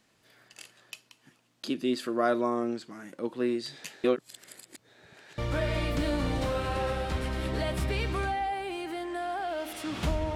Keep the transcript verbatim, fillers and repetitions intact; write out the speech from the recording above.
Keep these for ride-alongs, my Oakleys.